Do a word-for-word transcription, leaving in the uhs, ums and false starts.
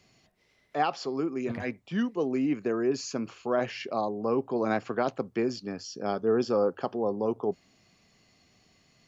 Absolutely. And I do believe there is some fresh uh, local, and I forgot the business. Uh, there is a couple of local